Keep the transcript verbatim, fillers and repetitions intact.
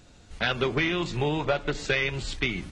and the wheels move at the same speed.